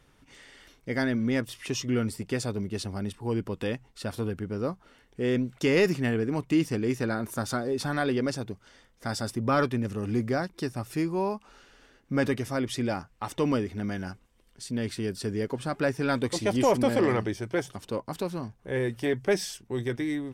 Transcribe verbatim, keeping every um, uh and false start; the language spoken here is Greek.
Έκανε μία από τις πιο συγκλονιστικές ατομικές εμφανίσεις που έχω δει ποτέ σε αυτό το επίπεδο. Ε, και έδειχνε, ρε παιδί μου, τι ήθελε. ήθελε θα, σαν να έλεγε μέσα του, θα σας την πάρω την Ευρωλίγκα και θα φύγω με το κεφάλι ψηλά. Αυτό μου έδειχνε εμένα. Συνέχισε γιατί σε διέκοψα. Απλά ήθελα να το εξηγήσω. Αυτό, αυτό θέλω να πεις. Πες. Αυτό, αυτό. αυτό. Ε, και πες, γιατί